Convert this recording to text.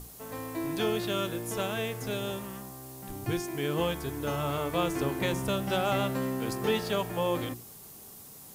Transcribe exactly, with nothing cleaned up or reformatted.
durch alle Zeiten. Du bist mir heute nah, warst auch gestern da, wirst mich auch morgen